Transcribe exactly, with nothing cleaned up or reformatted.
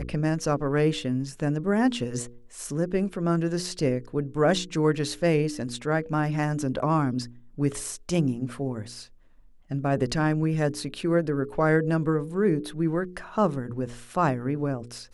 commence operations, then the branches, slipping from under the stick, would brush George's face and strike my hands and arms with stinging force. And by the time we had secured the required number of roots, we were covered with fiery welts.